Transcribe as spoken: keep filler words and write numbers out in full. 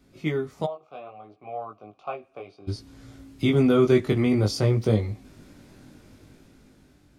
Here, font families more than typefaces, even though they could mean the same thing.